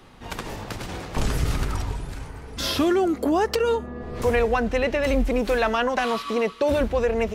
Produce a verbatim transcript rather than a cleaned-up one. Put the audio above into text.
¿Solo un cuatro? Con el guantelete del infinito en la mano, Thanos tiene todo el poder necesario